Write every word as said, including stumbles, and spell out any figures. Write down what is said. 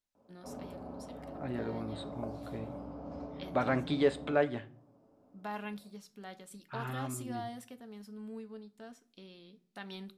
No hay algo cerca de Hay algo, no sé, playa. ok. Barranquilla es Entonces, playa. Barranquilla es playa, sí. Ah, Otras mm, ciudades que también son muy bonitas, eh, también